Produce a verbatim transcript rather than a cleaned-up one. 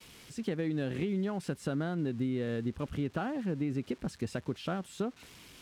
Je sais qu'il y avait une réunion cette semaine des, euh, des propriétaires des équipes parce que ça coûte cher tout ça.